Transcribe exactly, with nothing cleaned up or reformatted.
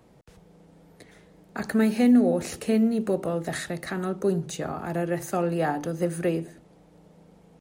Ac mae hyn oll cyn i bobl ddechrau canolbwyntio ar yr etholiad o ddifrif.